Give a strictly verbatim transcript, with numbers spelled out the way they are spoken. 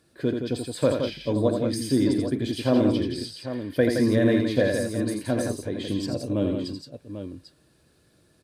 could just touch on what you see as the biggest challenges facing the N H S and cancer patients at the moment.